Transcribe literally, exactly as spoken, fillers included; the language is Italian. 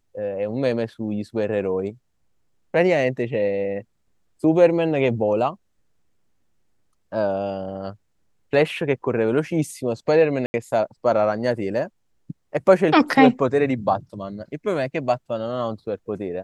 eh, è un meme sugli supereroi. Praticamente c'è Superman che vola, eh, Flash che corre velocissimo, Spider-Man che sa- spara ragnatele, e poi c'è il Ok. superpotere di Batman. Il problema è che Batman non ha un superpotere.